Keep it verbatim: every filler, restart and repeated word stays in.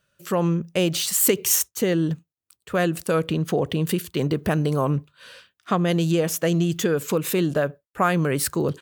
from age six till twelve, thirteen, fourteen, fifteen, depending on how many years they need to fulfill the primary school.